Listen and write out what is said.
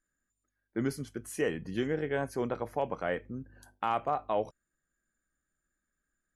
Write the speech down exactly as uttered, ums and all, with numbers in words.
Wir müssen speziell die jüngere Generation darauf vorbereiten, aber auch